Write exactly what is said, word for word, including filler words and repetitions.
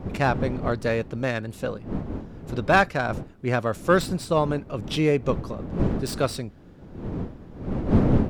capping our day at the Man in Philly. For the back half, we have our first installment of G A Book Club, discussing